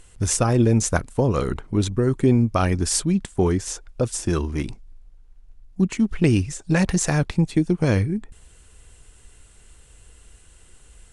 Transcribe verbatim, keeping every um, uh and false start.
The silence that followed was broken by the sweet voice of Sylvie. "Would you please let us out into the road?"